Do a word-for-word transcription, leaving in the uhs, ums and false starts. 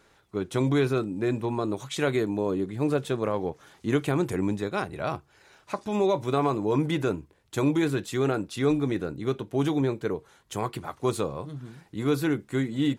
그 정부에서 낸 돈만 확실하게 뭐 여기 형사처벌하고 이렇게 하면 될 문제가 아니라 학부모가 부담한 원비든 정부에서 지원한 지원금이든 이것도 보조금 형태로 정확히 바꿔서 으흠. 이것을 교, 이